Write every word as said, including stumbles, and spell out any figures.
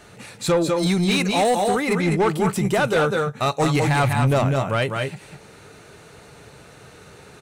So, so you, need you need all, all three, three to be working, to be working together, together uh, or, you, or have you have none, none right? right?